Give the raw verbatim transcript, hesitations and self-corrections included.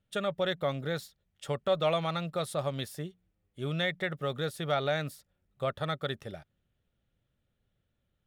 ନିର୍ବାଚନ ପରେ କଂଗ୍ରେସ ଛୋଟ ଦଳମାନଙ୍କ ସହ ମିଶି ୟୁନାଇଟେଡ୍ ପ୍ରୋଗ୍ରେସିଭ୍ ଆଲାଏନ୍ସ ଗଠନ କରିଥିଲା ।